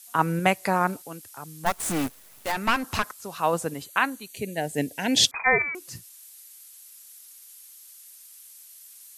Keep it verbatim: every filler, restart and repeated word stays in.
am Meckern und am Motzen. Der Mann packt zu Hause nicht an, die Kinder sind anstrengend.